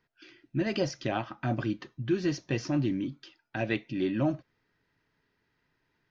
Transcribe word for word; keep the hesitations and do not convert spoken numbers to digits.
Madagascar abrite deux espèces endémiques avec les lamprons.